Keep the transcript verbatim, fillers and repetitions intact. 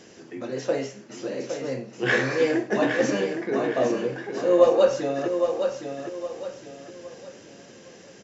but that's why it's, it's like X-Men. You can only have one person, one power. So what what's your so what what's your what what's your